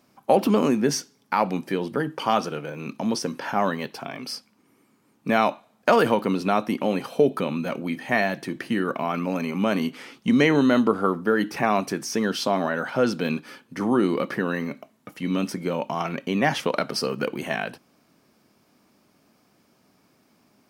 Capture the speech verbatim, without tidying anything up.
Ultimately, this album feels very positive and almost empowering at times. Now, Ellie Holcomb is not the only Holcomb that we've had to appear on Millennium Money. You may remember her very talented singer-songwriter husband, Drew, appearing a few months ago on a Nashville episode that we had.